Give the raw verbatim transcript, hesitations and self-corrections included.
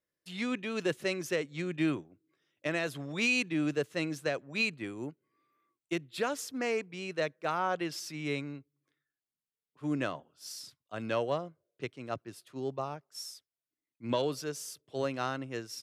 you do the things that you do, and as we do the things that we do, it just may be that God is seeing, who knows, a Noah picking up his toolbox, Moses pulling on his